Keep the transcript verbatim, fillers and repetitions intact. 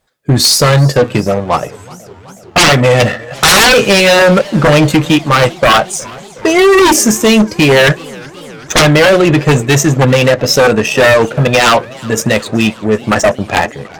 whose son took his own life. Alright, man. I am going to keep my thoughts very succinct here, primarily because this is the main episode of the show coming out this next week with myself and Patrick.